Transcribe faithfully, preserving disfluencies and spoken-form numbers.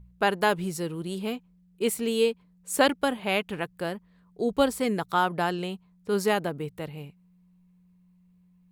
पर्दा भी ज़रूरी है, इसलिए सर पर हैट रख कर ऊपर से नक़ाब डाल लें तो ज़्यादा बेहतर है।